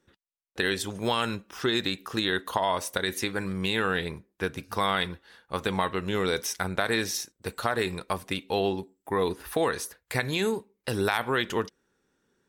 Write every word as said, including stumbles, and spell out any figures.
there is one pretty clear cause that it's even mirroring the decline of the marble murrelet, and that is the cutting of the old growth forest. Can you elaborate or